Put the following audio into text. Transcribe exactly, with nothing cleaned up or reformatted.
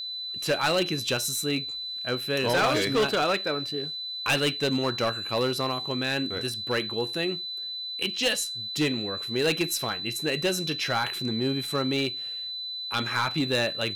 to I like his Justice League outfit. Oh, that okay. was cool too. I like that one too. I like the more darker colors on Aquaman. Right. This bright gold thing, it just didn't work for me. Like, it's fine. It's it doesn't detract from the movie for me. I'm happy that like